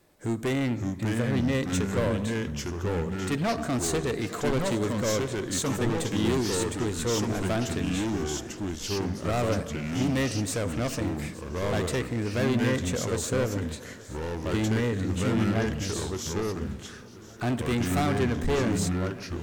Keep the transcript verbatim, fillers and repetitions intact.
who being who in very nature God, nature God did not consider equality with God something to be used to his own advantage. Rather, he made himself nothing by taking the very nature of a servant, being made in human likeness, and being found in appearance